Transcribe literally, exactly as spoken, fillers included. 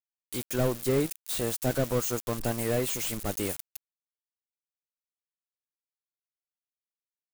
y Cloud Jade se destaca por su espontaneidad y su simpatía.